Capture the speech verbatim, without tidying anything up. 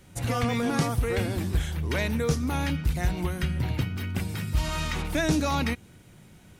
Coming, my friend, when no man can work. Thank God.